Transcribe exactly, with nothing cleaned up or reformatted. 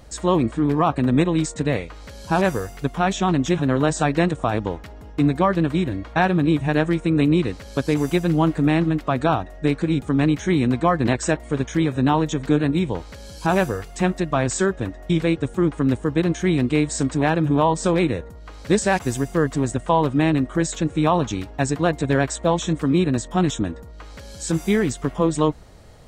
is flowing through Iraq and the Middle East today. However, the Pishon and Jihan are less identifiable. In the Garden of Eden, Adam and Eve had everything they needed, but they were given one commandment by God: they could eat from any tree in the garden except for the tree of the knowledge of good and evil. However, tempted by a serpent, Eve ate the fruit from the forbidden tree and gave some to Adam, who also ate it. This act is referred to as the fall of man in Christian theology, as it led to their expulsion from Eden as punishment. Some theories propose low